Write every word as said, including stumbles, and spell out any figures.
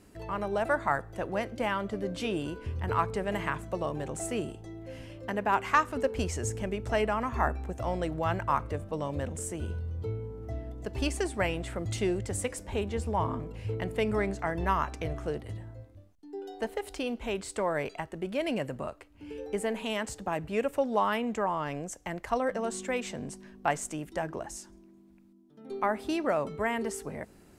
on a lever harp that went down to the G, an octave and a half below middle C. And about half of the pieces can be played on a harp with only one octave below middle C. The pieces range from two to six pages long, and fingerings are not included. The fifteen page story at the beginning of the book is enhanced by beautiful line drawings and color illustrations by Steve Douglas. Our hero, Brandisweer,